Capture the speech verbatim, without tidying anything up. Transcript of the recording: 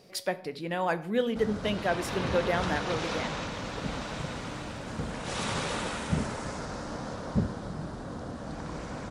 expected, you know? I really didn't think I was going to go down that road again.